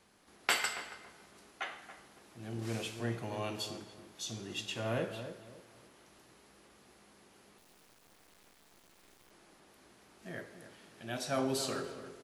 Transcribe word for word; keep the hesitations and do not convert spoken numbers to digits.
And then we're going to sprinkle on some, some of these chives. There. And that's how we'll serve it.